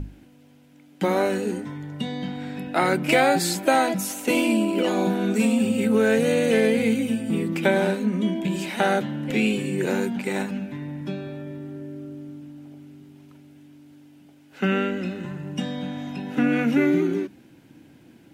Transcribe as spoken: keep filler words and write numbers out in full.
But I guess that's the only way you can be happy again. Hmm. Mm-hmm.